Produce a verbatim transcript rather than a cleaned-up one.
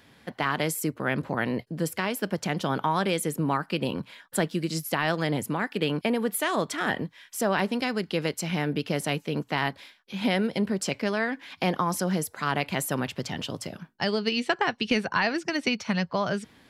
That is super important. The sky's the potential, and all it is is marketing. It's like you could just dial in his marketing and it would sell a ton. So I think I would give it to him because I think that him in particular and also his product has so much potential too. I love that you said that because I was going to say Tentacle as